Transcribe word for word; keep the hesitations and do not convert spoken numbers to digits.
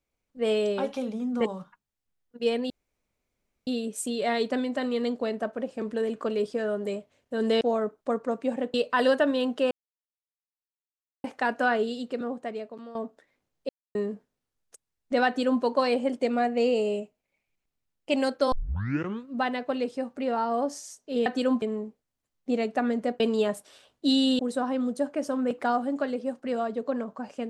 Ay, de, qué de lindo. bien. Y, y sí, ahí también también en cuenta, por ejemplo, del colegio donde, donde por, por propios recursos. Algo también que rescato ahí y que me gustaría como debatir un poco es el tema de que no todos van a colegios privados, eh, debatir un en- directamente peñas. Y cursos hay muchos que son becados en colegios privados. Yo conozco a gente